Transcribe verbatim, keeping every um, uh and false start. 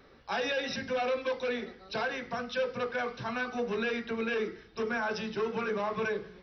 IIC to आरंभ करी चारि पांच प्रकार थाना को बुले बुले तुम्हें आज जो भली भाव में